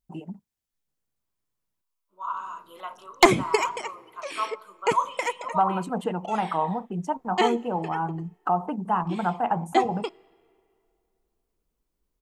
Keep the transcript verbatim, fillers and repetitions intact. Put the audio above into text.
điểm. Wow, vậy là kiểu như là người thành công thường có lối đi riêng đúng không Vâng, nói chung là chuyện của cô này có một tính chất nó hơi kiểu à, có tình cảm nhưng mà nó phải ẩn sâu ở bên